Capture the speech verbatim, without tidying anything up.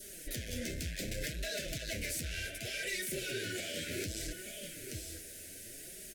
वाले के साथ बड़ी फुल